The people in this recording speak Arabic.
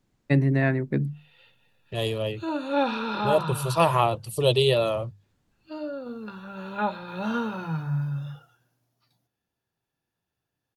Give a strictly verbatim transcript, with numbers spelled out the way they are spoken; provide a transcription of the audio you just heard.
كان هنا يعني وكده. ايوه ايوه. برضه بصراحة الطفولة دي